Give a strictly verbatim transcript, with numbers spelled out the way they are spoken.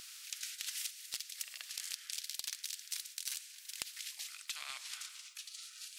Over the top.